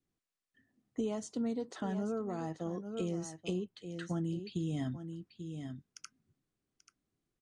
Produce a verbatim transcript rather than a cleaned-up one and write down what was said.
The estimated time the of estimated arrival time of is eight twenty p m